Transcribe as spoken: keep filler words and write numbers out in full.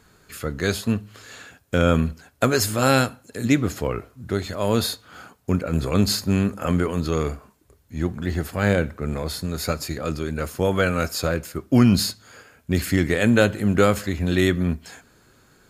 vergessen. Ähm, aber es war liebevoll, durchaus. Und ansonsten haben wir unsere jugendliche Freiheit genossen. Es hat sich also in der Vorweihnachtszeit für uns nicht viel geändert im dörflichen Leben.